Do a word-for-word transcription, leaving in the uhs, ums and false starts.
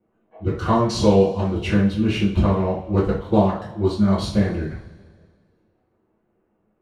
The console on the transmission tunnel with a clock was now standard.